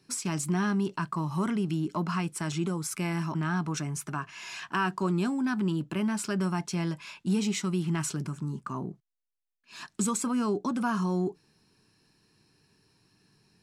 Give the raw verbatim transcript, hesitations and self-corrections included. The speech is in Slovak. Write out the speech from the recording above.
Siaľ známy ako horlivý obhajca židovského náboženstva a ako neúnavný prenasledovateľ Ježišových nasledovníkov. So svojou odvahou